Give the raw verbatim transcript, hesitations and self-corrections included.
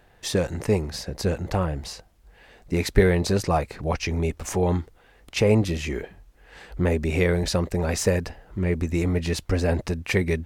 certain things at certain times. The experiences, like watching me perform, changes you. Maybe hearing something I said, maybe the images presented triggered